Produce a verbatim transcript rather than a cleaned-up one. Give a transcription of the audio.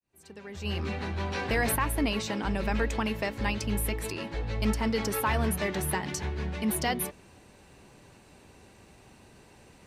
To the regime. Their assassination on November twenty-fifth, nineteen sixty, intended to silence their dissent, instead